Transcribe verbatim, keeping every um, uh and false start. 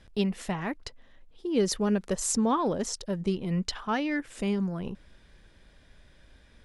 In fact, he is one of the smallest of the entire family.